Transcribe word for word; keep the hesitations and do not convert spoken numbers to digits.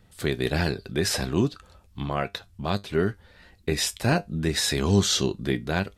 Federal de Salud, Mark Butler, está deseoso de dar